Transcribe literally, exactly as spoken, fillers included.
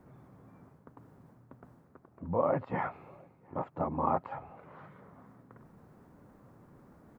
Батя, автомат.